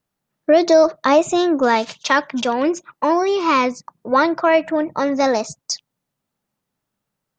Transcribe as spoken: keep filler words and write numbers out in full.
Rudolph Ising, like Chuck Jones, only has one cartoon on the list.